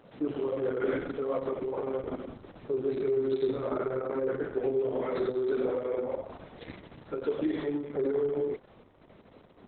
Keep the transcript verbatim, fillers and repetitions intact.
يقوى بالتوافق القرآن والسلام على ما يحبه الله عز وجل. فتقيكم اليوم